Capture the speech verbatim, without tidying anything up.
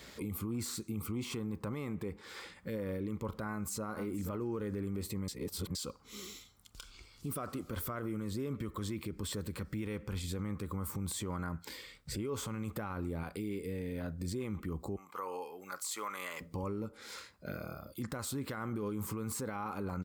influis- influisce nettamente eh, l'importanza e il valore dell'investimento stesso. Infatti, per farvi un esempio così che possiate capire precisamente come funziona, se io sono in Italia e eh, ad esempio compro un'azione Apple, eh, il tasso di cambio influenzerà la,